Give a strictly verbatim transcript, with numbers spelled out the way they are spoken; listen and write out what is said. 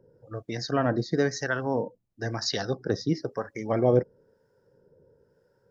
Lo pienso, lo analizo y debe ser algo demasiado preciso, porque igual va a haber